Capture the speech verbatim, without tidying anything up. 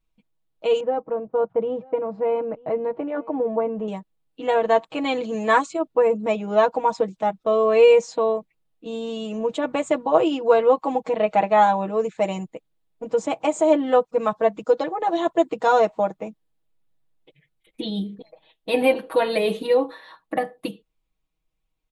He ido de pronto triste, no sé, me- eh, no he tenido como un buen día. Y la verdad que en el gimnasio pues me ayuda como a soltar todo eso y muchas veces voy y vuelvo como que recargada, vuelvo diferente. Entonces ese es lo que más practico. ¿Tú alguna vez has practicado deporte? Sí, en el colegio practicaba